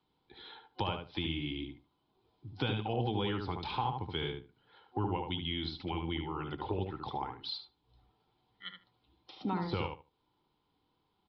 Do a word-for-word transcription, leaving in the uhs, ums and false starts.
but the then all the layers on top of it were what we used when we were in the colder climes. Smart. So,